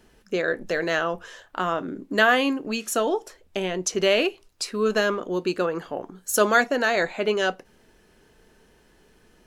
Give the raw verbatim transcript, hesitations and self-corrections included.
They're, they're now um, nine weeks old, and today, two of them will be going home. So Martha and I are heading up